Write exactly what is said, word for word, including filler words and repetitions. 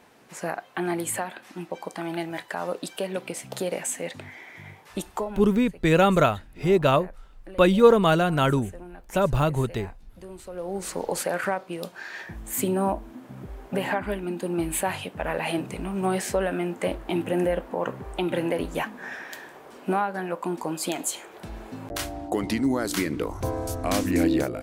O sea, analizar un poco también el mercado y qué es lo que se quiere hacer y cómo. पूर्वी पेराम्ब्रा हे गाव पय्योरमाला नाडू चा भाग होते. De un solo uso, o sea, rápido, sino dejar realmente un mensaje para la gente, ¿no? No es solamente emprender por emprender y ya. No háganlo con conciencia. Continúas viendo Avia Yala.